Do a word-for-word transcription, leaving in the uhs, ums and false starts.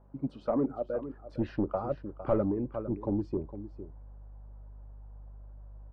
Zusammenarbeit zwischen Rat, Parlament und Kommission.